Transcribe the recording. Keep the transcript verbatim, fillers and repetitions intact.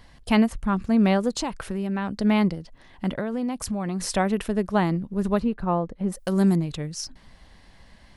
Kenneth promptly mailed a check for the amount demanded, and early next morning started for the Glen with what he called his eliminators.